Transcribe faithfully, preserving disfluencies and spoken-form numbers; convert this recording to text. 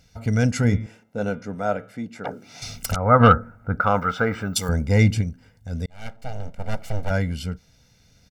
documentary than a dramatic feature. However, the conversations are engaging and the acting and production values are